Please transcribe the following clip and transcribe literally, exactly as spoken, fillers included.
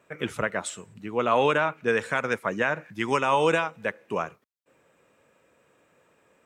el fracaso. Llegó la hora de dejar de fallar, llegó la hora de actuar.